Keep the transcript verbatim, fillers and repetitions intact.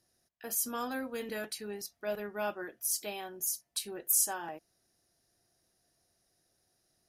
A smaller window to his brother Robert stands to its side.